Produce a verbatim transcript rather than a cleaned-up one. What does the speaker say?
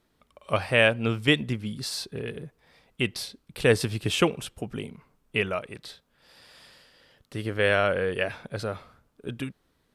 at have nødvendigvis øh, et klassifikationsproblem, eller et, det kan være, øh, ja, altså, du,